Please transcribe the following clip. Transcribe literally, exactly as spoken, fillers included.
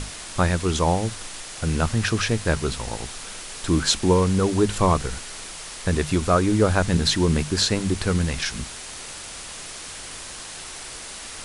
I have resolved, and nothing shall shake that resolve, to explore no whit farther, and if you value your happiness you will make the same determination.